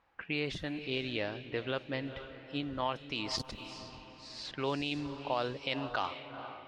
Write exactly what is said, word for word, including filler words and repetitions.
Recreation area development in northeast Slonim called Enka.